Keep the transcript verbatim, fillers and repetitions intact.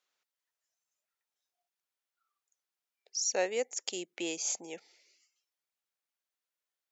советские песни